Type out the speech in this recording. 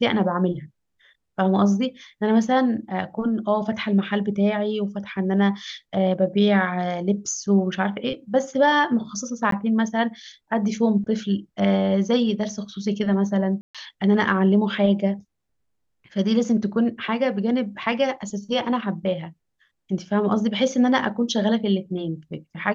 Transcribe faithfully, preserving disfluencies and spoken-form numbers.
دي انا بعملها. فاهمه قصدي؟ ان انا مثلا اكون اه فاتحه المحل بتاعي وفاتحه ان انا آه، ببيع آه، لبس ومش عارفه ايه، بس بقى مخصصه ساعتين مثلا ادي فيهم طفل آه، زي درس خصوصي كده مثلا، ان انا اعلمه حاجه. فدي لازم تكون حاجه بجانب حاجه اساسيه انا حباها. انت فاهمه قصدي؟ بحيث ان انا اكون شغاله في الاثنين، في في حاجه